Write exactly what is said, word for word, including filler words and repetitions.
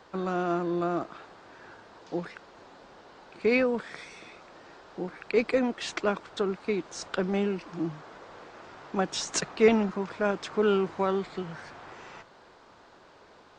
La la ul keul ul kekem kslachtul kits qamil mat tsaken kulat kul wal